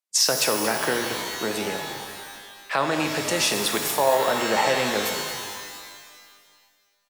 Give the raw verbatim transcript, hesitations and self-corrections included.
Such a record reveal. How many petitions would fall under the heading of